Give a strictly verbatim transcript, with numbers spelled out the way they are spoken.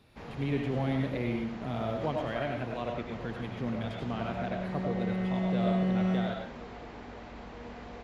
me to join a, uh, well, I'm sorry, I haven't had a lot of people encourage me to join a mastermind. I've had a couple that have popped up, and I've got